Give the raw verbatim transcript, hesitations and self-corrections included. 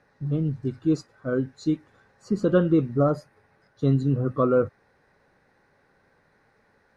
When he kissed her cheek she suddenly blushed, changing her colour.